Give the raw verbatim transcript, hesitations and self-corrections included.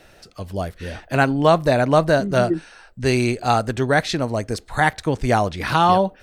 of life. Yeah. And I love that. I love that the the uh, the direction of like this practical theology. How